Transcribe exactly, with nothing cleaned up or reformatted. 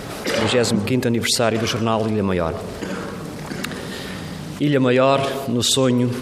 vigésimo quinto aniversário do jornal Ilha Maior. Ilha Maior, no sonho